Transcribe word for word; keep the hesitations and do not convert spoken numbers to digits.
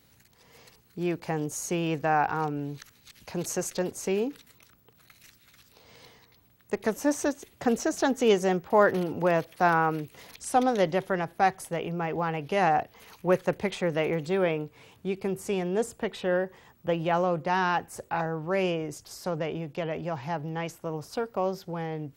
You can see the um, consistency. The consist consistency is important with um, some of the different effects that you might want to get with the picture that you're doing. You can see in this picture the yellow dots are raised so that you get it. You'll have nice little circles when